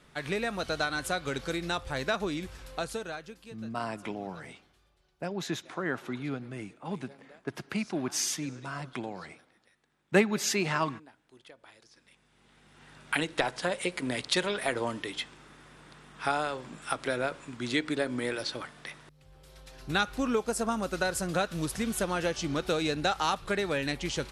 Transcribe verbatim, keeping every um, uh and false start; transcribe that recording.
वाढलेल्या मतदानाचा गडकरींना फायदा होईल असं राजकीय my glory. That was his prayer for you and me. Oh, that, that the people would see my glory. They would see how. आणि त्याचा एक नॅचरल ॲडव्हान्टेज हा आपल्याला बीजेपीला मिळेल असं वाटते. नागपूर लोकसभा मतदारसंघात मुस्लिम समाजाची मतं यंदा आपकडे वळण्याची शक्यता